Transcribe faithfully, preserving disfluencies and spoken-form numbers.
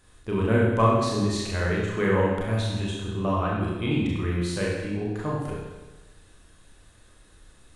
There were no bunks in this carriage whereon passengers could lie with any degree of safety or comfort.